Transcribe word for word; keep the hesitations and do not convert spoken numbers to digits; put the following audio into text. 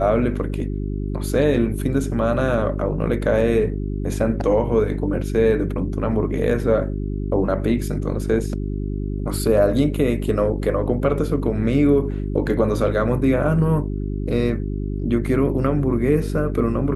agradable porque, no sé, el fin de semana a uno le cae ese antojo de comerse de pronto una hamburguesa o una pizza, entonces, no sé, alguien que, que no, que no comparte eso conmigo o que cuando salgamos diga, ah, no, eh, yo quiero una hamburguesa, pero una hamburguesa